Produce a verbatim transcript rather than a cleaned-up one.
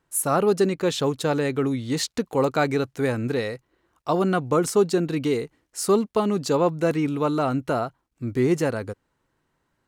ಸಾರ್ವಜನಿಕ ಶೌಚಾಲಯಗಳು ಎಷ್ಟ್ ಕೊಳಕಾಗಿರತ್ವೆ ಅಂದ್ರೆ ಅವನ್ನ ಬಳ್ಸೋ ಜನ್ರಿಗೆ ಸ್ವಲ್ಪನೂ ಜವಾಬ್ದಾರಿ ಇಲ್ವಲ ಅಂತ ಬೇಜಾರಾಗತ್ತೆ.